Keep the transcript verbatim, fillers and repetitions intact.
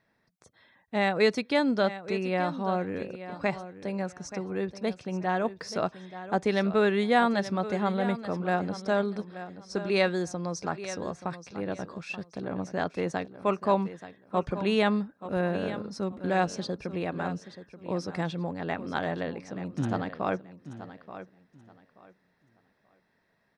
Eh, och jag tycker ändå att det har det skett har en ganska stor utveckling stor där också. Utveckling där att till en början, eftersom att det handlar mycket om lönestöld, om lönestöld, så blev vi som någon slags så facklig Röda Korset. Eller om man ska säga att det är så här, folk kom, har problem, eh, så löser sig problemen. Och så kanske många lämnar eller liksom inte stannar kvar.